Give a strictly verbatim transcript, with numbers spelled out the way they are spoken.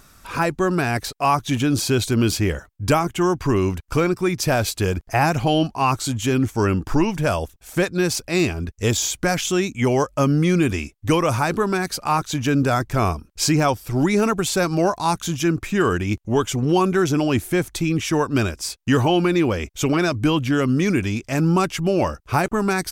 HyperMax Oxygen System is here. Doctor-approved, clinically tested, at-home oxygen for improved health, fitness, and especially your immunity. Go to hypermax oxygen dot com. See how three hundred percent more oxygen purity works wonders in only fifteen short minutes. You're home anyway, so why not build your immunity and much more? hypermax